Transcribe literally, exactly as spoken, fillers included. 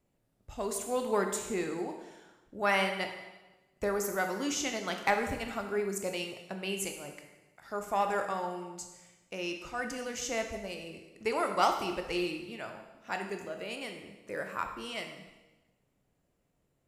post-World War Two, when there was a revolution and like everything in Hungary was getting amazing. Like her father owned a car dealership, and they they weren't wealthy, but they, you know, had a good living and they were happy. And